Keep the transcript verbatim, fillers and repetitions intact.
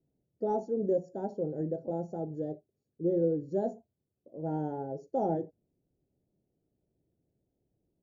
classroom discussion or the class subject will just uh, start